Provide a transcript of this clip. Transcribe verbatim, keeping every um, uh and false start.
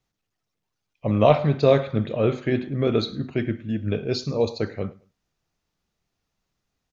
Am Nachmittag nimmt Alfred immer das übrig gebliebene Essen aus der Kantine.